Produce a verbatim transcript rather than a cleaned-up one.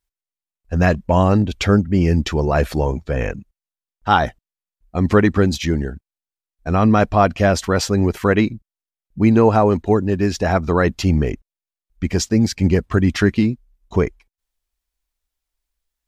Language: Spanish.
And that bond turned me into a lifelong fan. Hi, I'm Freddie Prinze Junior And on my podcast, Wrestling with Freddie, we know how important it is to have the right teammate, because things can get pretty tricky quick.